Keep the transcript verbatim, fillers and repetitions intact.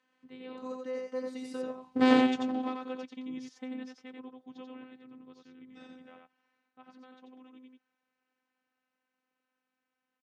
그때 될 수 있어요. 정부가 가지킨 이 세뇌 세부로 구정을 해주는 것을 의미합니다. 하지만 정부는 이미